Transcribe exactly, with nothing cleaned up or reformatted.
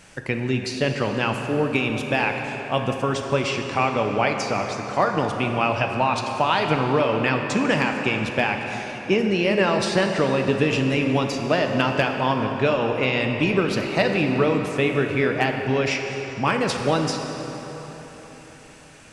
American League Central, now four games back of the first place Chicago White Sox. The Cardinals, meanwhile, have lost five in a row, now two and a half games back in the N L Central, a division they once led not that long ago. And Beavers a heavy road favorite here at Busch, minus one